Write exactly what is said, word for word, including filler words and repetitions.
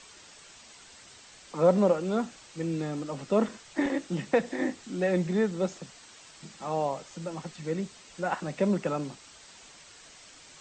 غيرنا رأينا من من افاتار لانجريد بس. اه تصدق ما خدتش بالي. لا احنا نكمل كلامنا.